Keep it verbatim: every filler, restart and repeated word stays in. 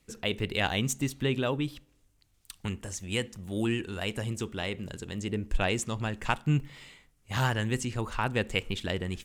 das iPad Air eins Display, glaube ich. Und das wird wohl weiterhin so bleiben. Also wenn sie den Preis nochmal cutten, ja, dann wird sich auch hardware-technisch leider nicht